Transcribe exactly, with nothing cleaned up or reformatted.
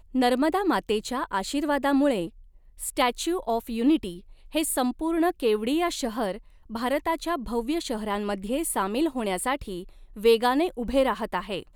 नर्मदा मातेच्या आशीर्वादामुळे statue of unity हे संपूर्ण केवडिया शहर भारताच्या भव्य शहरांमध्ये सामील होण्यासाठी वेगाने उभे राहत आहे.